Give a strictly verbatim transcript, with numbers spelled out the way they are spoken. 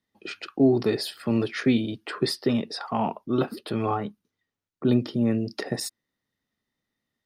watched all this from the tree, twisting its heart left and right, blinking and testing.